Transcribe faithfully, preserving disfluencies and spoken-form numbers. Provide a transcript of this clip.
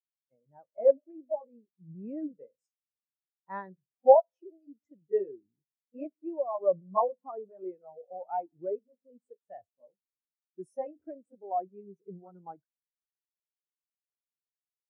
Okay, now, everybody knew this. And what you need to do, if you are a multi-millionaire or outrageously successful, the same principle I use in one of my